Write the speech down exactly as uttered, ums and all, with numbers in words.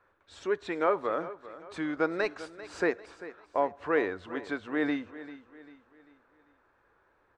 switching over to the next set of prayers, which is really